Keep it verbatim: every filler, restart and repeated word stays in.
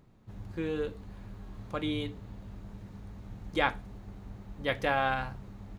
คือพอดีอยากอยากจะ